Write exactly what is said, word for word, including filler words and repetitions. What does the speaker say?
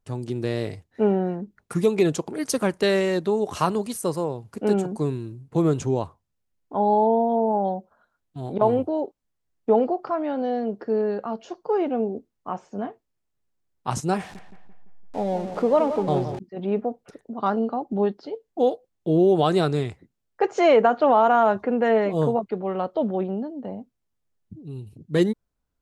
경기인데 음, 그 경기는 조금 일찍 할 때도 간혹 있어서 그때 음. 조금 보면 좋아. 어, 어, 어. 영국, 영국 하면은 그, 아, 축구 이름 아스날? 아스날? 어, 그거랑 또 뭐 어. 있었지? 리버풀, 뭐 아닌가? 뭐였지? 어? 오, 많이 안 해. 그치, 나 좀 알아. 근데 어. 그거밖에 몰라. 또 뭐 있는데? 음.